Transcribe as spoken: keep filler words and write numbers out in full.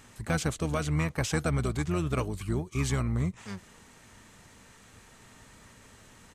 Φυσικά σε αυτό βάζει μια κασέτα με τον τίτλο του τραγουδιού, Easy on Me. Mm.